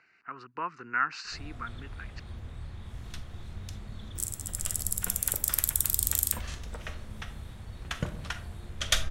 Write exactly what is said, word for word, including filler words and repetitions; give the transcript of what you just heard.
I was above the Nares Sea by midnight.